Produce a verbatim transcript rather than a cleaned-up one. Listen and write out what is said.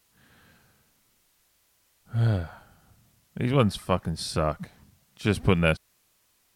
These ones fucking suck. Just putting that